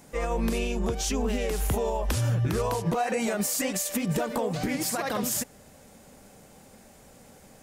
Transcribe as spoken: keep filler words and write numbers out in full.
Tell me what you here for, Lord buddy. I'm six feet dunk on beats like I'm